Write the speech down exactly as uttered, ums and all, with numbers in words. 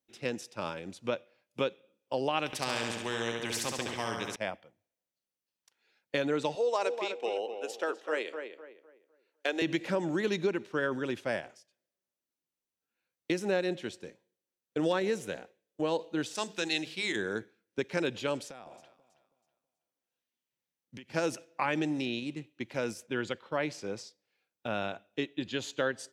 tense times, but, but a lot of times where there's something hard that's happened. And there's a whole lot of people that start praying, and they become really good at prayer really fast. Isn't that interesting? And why is that? Well, there's something in here that kind of jumps out. Because I'm in need, because there's a crisis, uh, it, it just starts